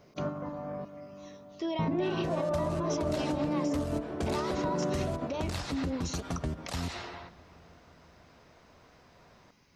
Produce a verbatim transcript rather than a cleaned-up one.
Durante esta etapa se pierden las gafas del músico.